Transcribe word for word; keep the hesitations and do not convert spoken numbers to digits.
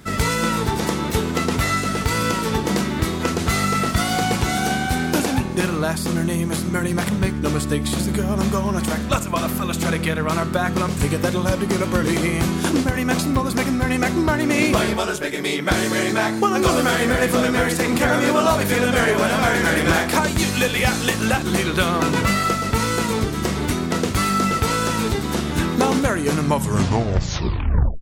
Did a lass and her name is Mary Mac. Make no mistake, she's the girl I'm gonna attract. Lots of other fellas try to get her on her back, but I'm thinking that he'll have to get a birdie. Mary Mac's mother's making Mary Mac marry me. My mother's making me marry Mary Mac. Well, I'm gonna marry Mary, for Mary's taking care of me. Well, I'll be feeling Mary when I marry Mary Mac. Hi, you lily at little at little dum. Now Mary and her mother-in-law.